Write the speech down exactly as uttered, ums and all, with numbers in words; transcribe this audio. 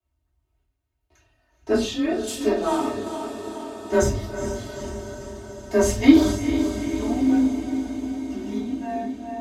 Das Schönste war, dass ich das Licht, die Blumen, die Liebe